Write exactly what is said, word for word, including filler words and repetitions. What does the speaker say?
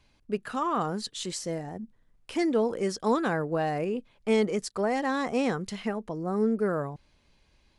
Because, she said, Kendall is on our way, and it's glad I am to help a lone girl.